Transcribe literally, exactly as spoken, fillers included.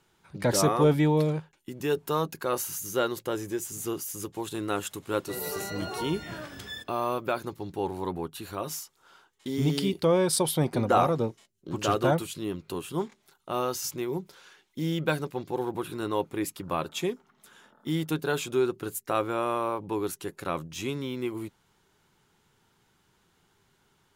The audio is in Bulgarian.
Как да, се е появила? Идеята, така, с, заедно с тази идея се, се започна и нашето приятелство с Ники. А, бях на Пампорово, работих аз. И... Ники, той е собственика на да, бара, да почертаем. Да, да уточним точно а, с него. И бях на Пампорово, работих на едно апрейски барче. И той трябваше да дойде да представя българския крафт джин и негови